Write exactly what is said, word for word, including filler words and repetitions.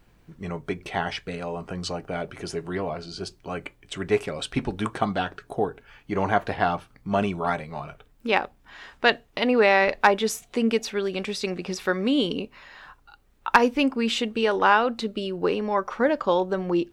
you know, big cash bail and things like that because they realize it's just like, it's ridiculous. People do come back to court. You don't have to have money riding on it. Yeah. But anyway, I, I just think it's really interesting because for me, I think we should be allowed to be way more critical than we